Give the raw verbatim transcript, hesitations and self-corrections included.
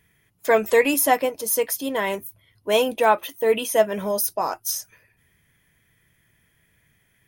From thirty-second to sixty-ninth, Wang dropped thirty-seven whole spots.